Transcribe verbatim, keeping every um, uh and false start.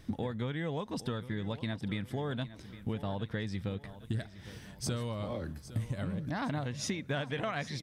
Or go to your local store if you're lucky enough to be in Florida with all the crazy folk. Yeah. So, uh, yeah, right. No, no. See, uh, they don't actually